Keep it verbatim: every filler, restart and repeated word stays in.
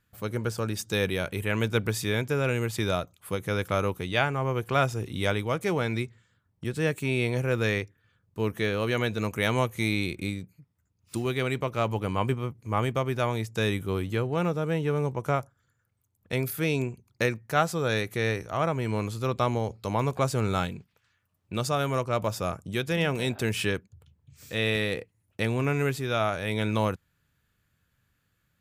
fue que empezó la histeria y realmente el presidente de la universidad fue que declaró que ya no va a haber clases. Y al igual que Wendy, yo estoy aquí en R D porque obviamente nos criamos aquí y tuve que venir para acá porque mami, mami y papi estaban histéricos. Y yo, bueno, está bien, yo vengo para acá. En fin, el caso de que ahora mismo nosotros estamos tomando clases online. No sabemos lo que va a pasar. Yo tenía un internship eh, en una universidad en el norte.